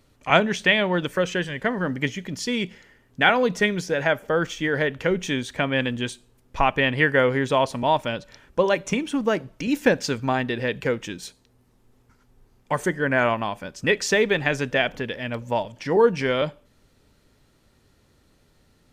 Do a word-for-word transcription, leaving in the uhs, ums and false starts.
I understand where the frustration is coming from, because you can see not only teams that have first-year head coaches come in and just pop in, here go, here's awesome offense, but like teams with like defensive-minded head coaches are figuring out on offense. Nick Saban has adapted and evolved. Georgia